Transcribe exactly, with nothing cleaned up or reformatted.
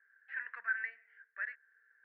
शुल्क भरणे,